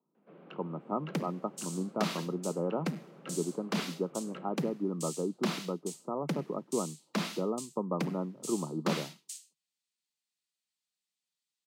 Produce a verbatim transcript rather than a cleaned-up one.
Komnas H A M lantas meminta pemerintah daerah menjadikan kebijakan yang ada di lembaga itu sebagai salah satu acuan dalam pembangunan rumah ibadah.